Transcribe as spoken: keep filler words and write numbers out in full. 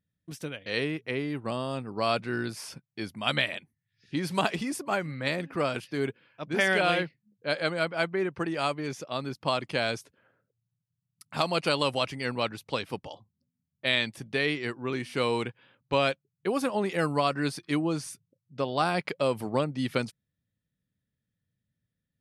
today. A. Aaron Rodgers is my man. He's my he's my man crush, dude. Apparently. This guy, I mean, I've made it pretty obvious on this podcast how much I love watching Aaron Rodgers play football. And today it really showed. But it wasn't only Aaron Rodgers. It was the lack of run defense